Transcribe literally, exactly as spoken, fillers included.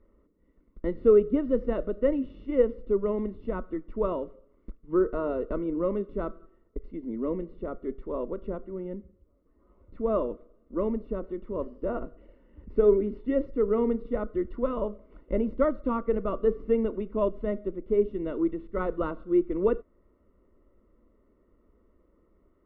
And so he gives us that, but then he shifts to Romans chapter twelve. Uh, I mean, Romans chapter, excuse me, Romans chapter twelve. What chapter are we in? twelve. Romans chapter twelve. Duh. So he shifts to Romans chapter twelve, and he starts talking about this thing that we called sanctification that we described last week, and what